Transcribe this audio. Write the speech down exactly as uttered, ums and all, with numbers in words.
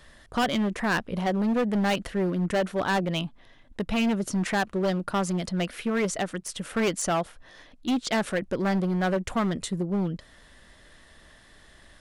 Caught in a trap, it had lingered the night through in dreadful agony, the pain of its entrapped limb causing it to make furious efforts to free itself, each effort but lending another torment to the wound.